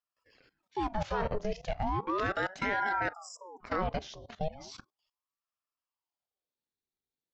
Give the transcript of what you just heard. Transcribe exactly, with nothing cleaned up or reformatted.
Hier befanden sich die Orte des Kaldischen Krieges.